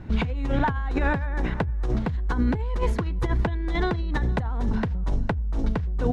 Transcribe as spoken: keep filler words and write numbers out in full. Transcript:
Hey, you liar, I may be sweet, definitely not dumb. The